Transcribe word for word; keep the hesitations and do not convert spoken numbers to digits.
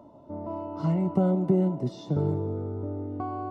海旁边的山，